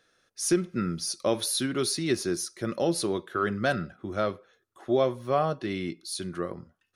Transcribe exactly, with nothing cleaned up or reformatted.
Symptoms of pseudocyesis can also occur in men who have Couvade syndrome.